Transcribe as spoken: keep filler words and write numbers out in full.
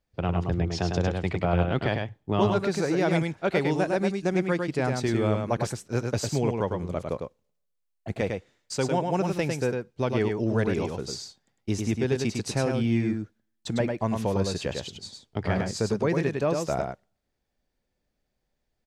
But I don't know if it makes sense. I'd have to think about it. Okay. Well, well because, uh, yeah, I mean, okay, well, let, let me let me break it down to um, like a, a, a smaller problem that I've got. Okay. So one, one of the things that Plugio already offers is the ability to tell you to make unfollow suggestions. Okay. Right? So the way that it does that